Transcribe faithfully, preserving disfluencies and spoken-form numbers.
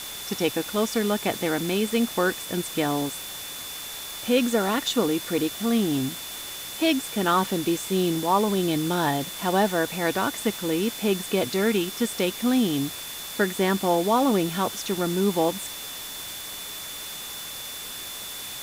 to take a closer look at their amazing quirks and skills. Pigs are actually pretty clean. Pigs can often be seen wallowing in mud. However, paradoxically, pigs get dirty to stay clean. For example, wallowing helps to remove old